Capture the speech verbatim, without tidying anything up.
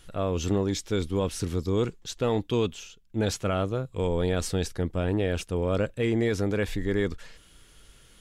aos jornalistas do Observador. Estão todos na estrada ou em ações de campanha a esta hora. A Inês André Figueiredo